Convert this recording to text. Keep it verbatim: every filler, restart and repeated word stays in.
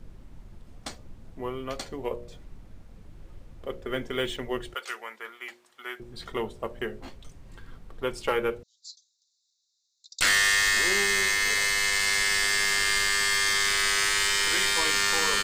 Well, not too hot. But the ventilation works better when the lid, lid is closed up here. But let's try that.